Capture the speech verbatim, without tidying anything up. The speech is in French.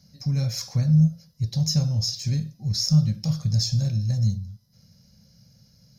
Pulafquen est entièrement situé au sein du parc national Lanín.